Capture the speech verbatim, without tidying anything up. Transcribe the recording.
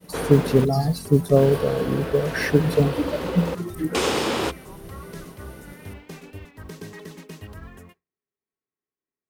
斯吉拉斯州的一个市镇。